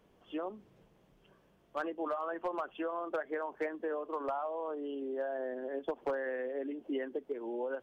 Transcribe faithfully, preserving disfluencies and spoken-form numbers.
manipularon la información, trajeron gente de otro lado y eh, eso fue el incidente que hubo.